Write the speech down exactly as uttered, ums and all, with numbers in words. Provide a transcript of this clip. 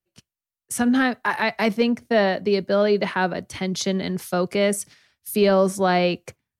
sometimes I, I think the the ability to have attention and focus feels like